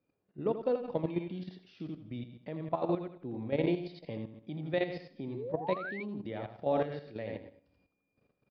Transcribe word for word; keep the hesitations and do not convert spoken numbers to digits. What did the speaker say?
Local communities should be empowered to manage and invest in protecting their forest land.